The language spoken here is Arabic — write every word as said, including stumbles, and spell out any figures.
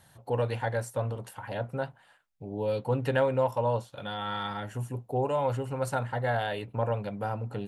الكورة دي حاجة ستاندرد في حياتنا. وكنت ناوي ان هو خلاص انا هشوف له الكورة واشوف له مثلا حاجة يتمرن جنبها، ممكن